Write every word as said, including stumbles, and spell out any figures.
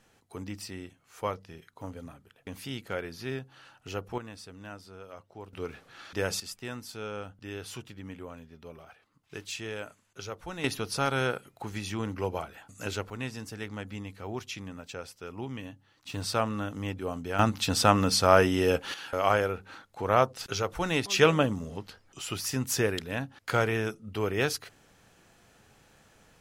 condiții foarte convenabile. În fiecare zi, Japonia semnează acorduri de asistență de sute de milioane de dolari. Deci, Japonia este o țară cu viziuni globale. Japonezii înțeleg mai bine ca oricine în această lume ce înseamnă mediul ambient, ce înseamnă să ai aer curat. Japonia cel mai mult susțin țările care doresc